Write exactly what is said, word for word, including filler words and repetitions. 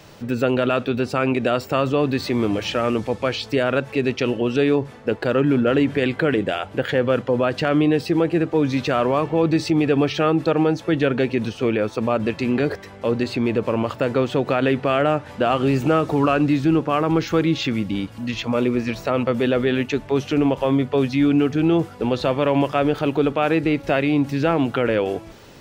د ځنګلاتو د څانګې د استازو او د سیمې مشرانو په پش زیارت کې د چلغوزیو د کرلو لړۍ پیل کړې ده. د خیبر په باچامینه سیمه کې د پوځي چارواکو او د سیمې د مشرانو ترمنځ په جرګه کې د سولې او ثبات د ټینګښت او د سیمې د پرمختګ او سوکالۍ په اړه د اغېزناکو وړاندیزونو په اړه مشورې شوي دي. د شمالي وزیرستان په بېلابېلو چک پوسټونو مقامي پوځي یونټونو د مسافر او مقامي خلکو لپاره د افطاري تنظیم کړی و.